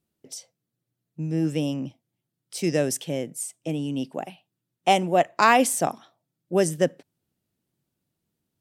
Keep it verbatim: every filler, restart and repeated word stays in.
moving to those kids in a unique way. And what I saw was the